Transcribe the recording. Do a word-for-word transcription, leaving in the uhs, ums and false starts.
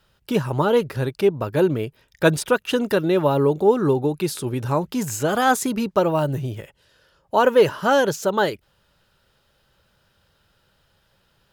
कि हमारे घर के बगल में कंस्ट्रक्शन करने वालों को लोगों की सुविधाओं की ज़रा सी भी परवाह नहीं है और वे हर समय